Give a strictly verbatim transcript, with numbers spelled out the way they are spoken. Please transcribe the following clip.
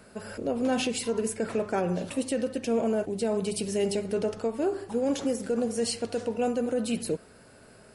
No, w naszych środowiskach lokalnych. Oczywiście dotyczą one udziału dzieci w zajęciach dodatkowych, wyłącznie zgodnych ze światopoglądem rodziców.